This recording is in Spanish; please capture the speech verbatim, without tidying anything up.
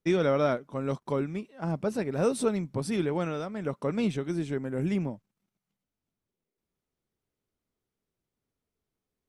Digo la verdad, con los colmillos... Ah, pasa que las dos son imposibles. Bueno, dame los colmillos, qué sé yo, y me los limo.